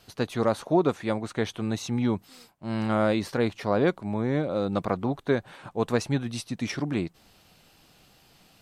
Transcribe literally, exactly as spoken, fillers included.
статью расходов, я могу сказать, что на семью из троих человек мы на продукты от восьми до десяти тысяч рублей.